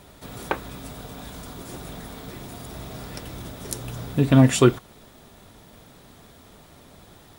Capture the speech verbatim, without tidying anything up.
You can actually